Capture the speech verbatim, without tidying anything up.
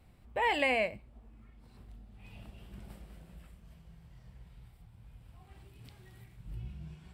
Pele!